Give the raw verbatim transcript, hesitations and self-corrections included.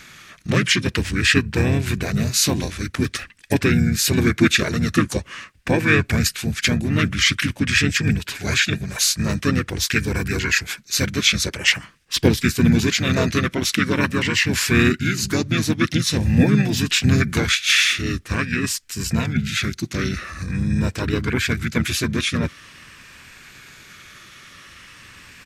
No i przygotowuje się do wydania solowej płyty. O tej solowej płycie, ale nie tylko, powie Państwu w ciągu najbliższych kilkudziesięciu minut właśnie u nas na antenie Polskiego Radia Rzeszów. Serdecznie zapraszam. Z polskiej sceny muzycznej na antenie Polskiego Radia Rzeszów i zgodnie z obietnicą mój muzyczny gość. Tak jest z nami dzisiaj tutaj Natalia Grosiak. Witam Cię serdecznie.